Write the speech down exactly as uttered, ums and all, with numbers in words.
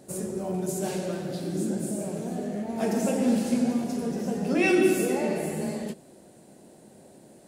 Sitting on the sideline, Jesus. I just I can see one, I just a glimpse. Yes.